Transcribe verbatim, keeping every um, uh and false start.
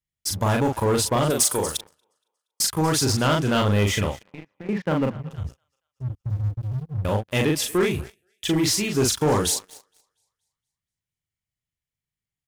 Bible Correspondence Course. This course is non-denominational. It's based on the Bible, and it's free. To receive this course,